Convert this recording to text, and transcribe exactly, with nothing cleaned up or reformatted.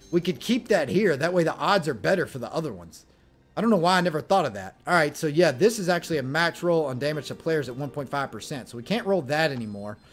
we could keep that here. That way the odds are better for the other ones. I don't know why I never thought of that. All right, so yeah, this is actually a max roll on damage to players at one point five percent. So we can't roll that anymore.